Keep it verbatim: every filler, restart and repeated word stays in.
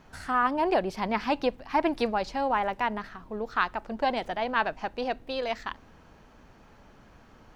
ค่ะงั้นเดี๋ยวดิฉันเนี่ยให้กิฟต์ให้เป็นกิฟต์วอเชอร์ไว้แล้วกันนะคะคุณลูกค้ากับเพื่อนๆเนี่ยจะได้มาแบบแฮปปี้แฮปปี้เลยค่ะ